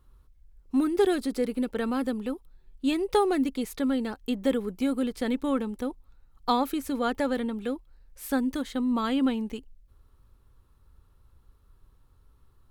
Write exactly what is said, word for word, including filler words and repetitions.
ముందు రోజు జరిగిన ప్రమాదంలో ఎంతో మందికి ఇష్టమైన ఇద్దరు ఉద్యోగులు చనిపోవడంతో ఆఫీసు వాతావరణంలో సంతోషం మాయమైంది.